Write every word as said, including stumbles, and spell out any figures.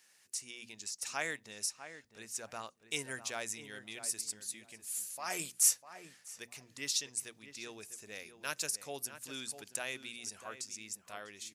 fatigue and just tiredness, but it's about energizing your immune system so you can fight the conditions that we deal with today. Not just colds and flus, but diabetes and heart disease and thyroid issues.